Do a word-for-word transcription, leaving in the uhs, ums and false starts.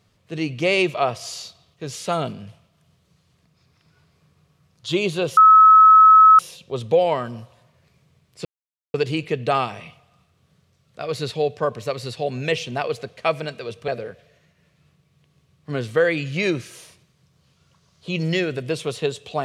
that he gave us his Son. Jesus was born so that he could die. That was his whole purpose. That was his whole mission. That was the covenant that was put together. From his very youth, he knew that this was his plan.